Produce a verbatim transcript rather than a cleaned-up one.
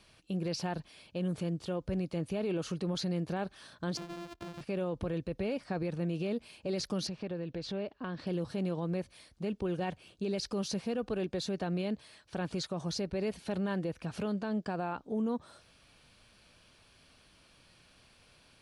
ingresar en un centro penitenciario. Los últimos en entrar han sido el consejero por el P P, Javier de Miguel, el exconsejero del P S O E, Ángel Eugenio Gómez del Pulgar, y el exconsejero por el P S O E también, Francisco José Pérez Fernández, que afrontan cada uno